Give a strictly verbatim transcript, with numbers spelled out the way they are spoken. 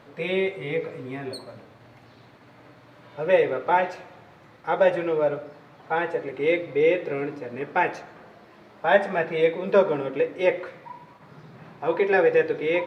તે એક અહીંયા લખવાનું. હવે આવ્યા પાંચ, આ બાજુનો વારો પાંચ એટલે કે એક બે ત્રણ ચાર ને પાંચ. પાંચમાંથી એક ઊંધો ગણો એટલે એક. આવું કેટલા વધ્યા તો કે એક